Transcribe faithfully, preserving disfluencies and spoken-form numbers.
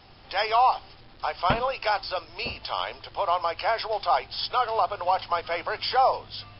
Day off. I finally got some me time to put on my casual tights, snuggle up, and watch my favorite shows.